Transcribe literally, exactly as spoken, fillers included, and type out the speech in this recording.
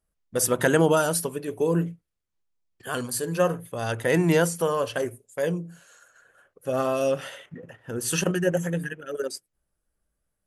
بس بكلمه بقى يا اسطى فيديو كول على الماسنجر، فكأني يا اسطى شايفه، فاهم؟ ف السوشيال ميديا ده حاجه غريبه قوي يا اسطى.